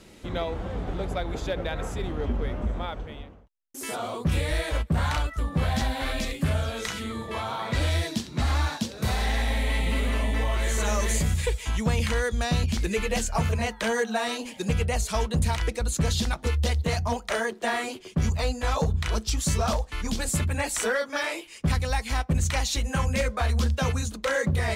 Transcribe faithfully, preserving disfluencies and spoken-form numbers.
You know, it looks like we shutting down the city real quick, in my opinion. So get about the way, cause you are in my lane. So, you ain't heard, man? The nigga that's off in that third lane, the nigga that's holding topic of discussion, I put that there on everything. You ain't know what you slow, you been sipping that syrup, man. Cocking like happiness, got shitting on everybody, would've thought we was the bird gang.